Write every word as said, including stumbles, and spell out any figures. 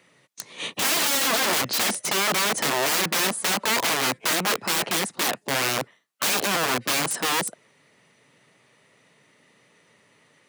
Hey everyone, you just tuned in to Love Boss Circle on your favorite podcast platform. I am your boss host,